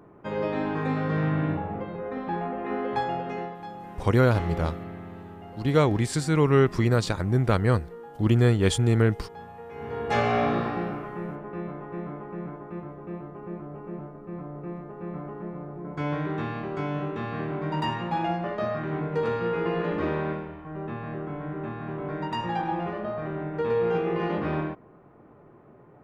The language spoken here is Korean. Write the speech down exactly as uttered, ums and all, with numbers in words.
버려야 합니다. 우리가 우리 스스로를 부인하지 않는다면 우리는 예수님을 부...